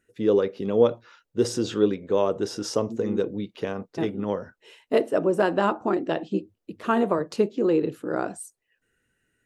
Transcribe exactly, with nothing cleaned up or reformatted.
feel like, you know what, this is really God. This is something mm-hmm. that we can't yeah. ignore. It was at that point that he, he kind of articulated for us